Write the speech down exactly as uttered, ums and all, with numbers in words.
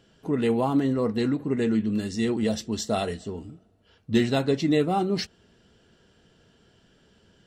lucrurile oamenilor de lucrurile lui Dumnezeu, i-a spus starețul. Deci dacă cineva nu